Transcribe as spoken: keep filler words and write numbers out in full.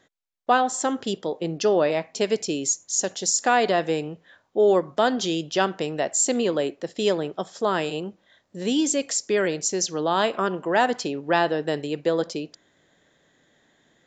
While some people enjoy activities such as sky diving or bungee jumping that simulate the feeling of flying, these experiences rely on gravity rather than the ability